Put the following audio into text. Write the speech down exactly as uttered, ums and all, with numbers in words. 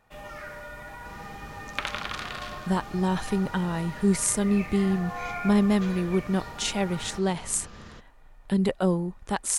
That laughing eye, whose sunny beam my memory would not cherish less, and oh, that